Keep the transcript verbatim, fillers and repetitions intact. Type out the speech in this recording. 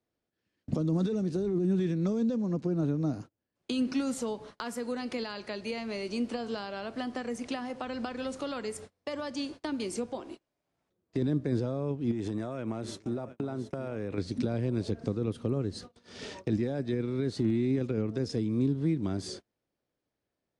Cuando más de la mitad de los dueños dicen no vendemos, no pueden hacer nada. Incluso aseguran que la alcaldía de Medellín trasladará la planta de reciclaje para el barrio Los Colores, pero allí también se oponen. Tienen pensado y diseñado además la planta de reciclaje en el sector de Los Colores. El día de ayer recibí alrededor de seis mil firmas